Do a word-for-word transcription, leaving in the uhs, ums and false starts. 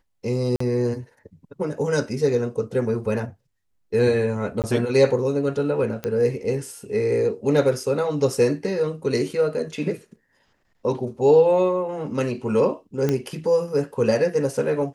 Eh, una, una noticia que la encontré muy buena. Eh, no sé en Sí. realidad por dónde encontrarla buena, pero es, es, eh, una persona, un docente de un colegio acá en Chile, ocupó, manipuló los equipos escolares de la sala de